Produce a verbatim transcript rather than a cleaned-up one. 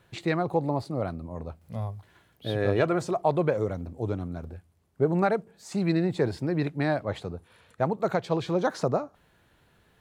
H T M L kodlamasını öğrendim orada. Aa, ee, ya da mesela Adobe öğrendim o dönemlerde. Ve bunlar hep C V'nin içerisinde birikmeye başladı. Ya mutlaka çalışılacaksa da